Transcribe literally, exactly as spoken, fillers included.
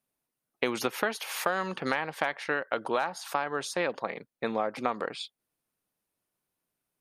It was the first firm to manufacture a glass fiber sailplane in large numbers.